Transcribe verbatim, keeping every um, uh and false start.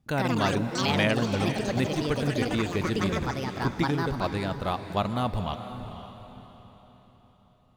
കാരന്മാരും മേളങ്ങളും നെറ്റിപ്പട്ടം കെട്ടിയ ഗജവീരനും കുട്ടികളുടെ പദയാത്ര വർണ്ണാഭമാക്കും.